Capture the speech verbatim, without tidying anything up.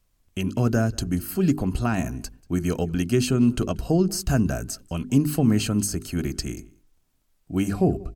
In order to be fully compliant with your obligation to uphold standards on information security, we hope